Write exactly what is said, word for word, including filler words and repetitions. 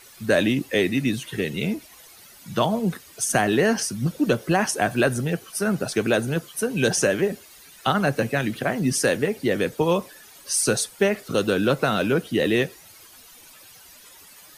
d'aller aider les Ukrainiens. Donc, ça laisse beaucoup de place à Vladimir Poutine, parce que Vladimir Poutine le savait. En attaquant l'Ukraine, il savait qu'il n'y avait pas ce spectre de l'OTAN-là qui allait